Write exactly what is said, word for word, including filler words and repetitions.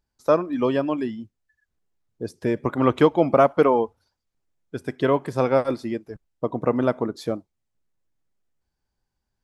contestaron y luego ya no leí. Este, porque me lo quiero comprar, pero este, quiero que salga el siguiente para comprarme la colección.